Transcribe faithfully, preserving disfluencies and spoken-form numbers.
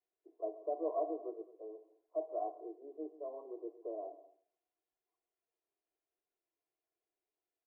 Like several other Buddhist saints, Petros is usually shown with his staff.